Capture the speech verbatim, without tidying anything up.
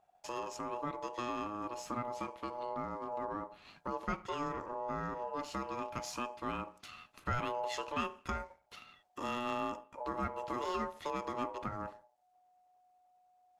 Sì, sì, ricordi che resteremo sempre nel infatti io ho lasciato nel cassetto a fare un cioccolato e dove abito io fino a dove abito io.